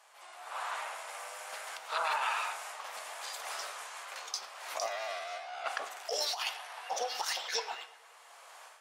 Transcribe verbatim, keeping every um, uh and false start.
Oh my, oh my God.